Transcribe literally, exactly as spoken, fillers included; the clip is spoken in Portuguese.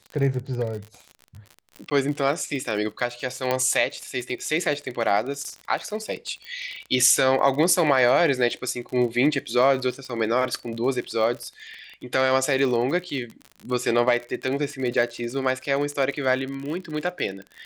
três episódios. Pois então assista, amigo, porque acho que são umas sete, seis, seis, sete temporadas. Acho que são sete. E são, algumas são maiores, né? Tipo assim, com vinte episódios, outras são menores, com doze episódios. Então é uma série longa que você não vai ter tanto esse imediatismo, mas que é uma história que vale muito, muito a pena.